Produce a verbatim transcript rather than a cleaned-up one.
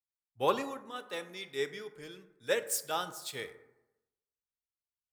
બોલિવૂડમાં તેમની debut film let's dance છે.